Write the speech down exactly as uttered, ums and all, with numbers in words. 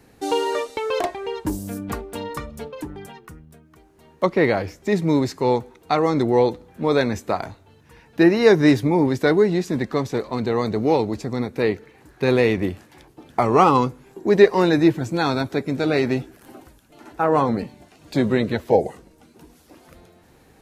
Okay guys, this movie is called Around the World Modern Style. The idea of this move is that we're using the concept on the Around the World, which I'm going to take the lady around, with the only difference now that I'm taking the lady around me to bring it forward.